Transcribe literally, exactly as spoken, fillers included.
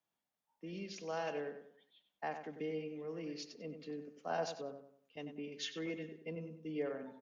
These latter, after being released into the plasma, can be excreted in the urine.